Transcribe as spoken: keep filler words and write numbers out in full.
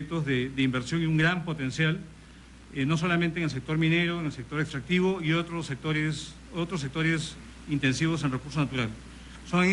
De, de inversión y un gran potencial, eh, no solamente en el sector minero, en el sector extractivo y otros sectores, otros sectores intensivos en recursos naturales. Son